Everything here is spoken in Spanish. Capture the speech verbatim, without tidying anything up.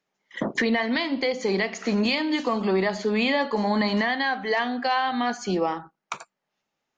Finalmente se irá extinguiendo y concluirá su vida como una enana blanca masiva.